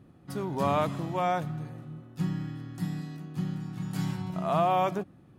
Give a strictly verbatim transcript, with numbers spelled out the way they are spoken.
to walk away. All the